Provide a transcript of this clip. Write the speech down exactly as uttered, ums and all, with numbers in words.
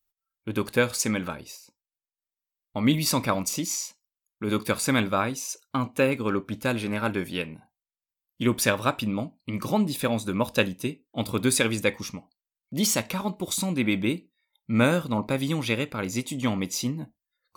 le docteur Semmelweis. En mille huit cent quarante-six, le docteur Semmelweis intègre l'hôpital général de Vienne. Il observe rapidement une grande différence de mortalité entre deux services d'accouchement. dix à quarante pour cent des bébés meurent dans le pavillon géré par les étudiants en médecine